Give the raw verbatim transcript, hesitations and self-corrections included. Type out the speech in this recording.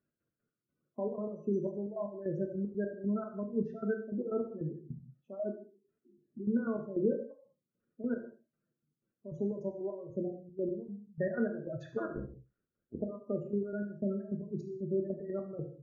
Allah Resulü sallallahu aleyhi ve sellem bizlere bunu yapmadı, irşad etmedi, öğretmedi. Şayet bilinen olsaydı, evet, Resulullah sallallahu aleyhi ve sellem bizlere beyan edildi, açıklardı. Bu tarafta suyu veren insanın en çok içinde söyleyen peygamber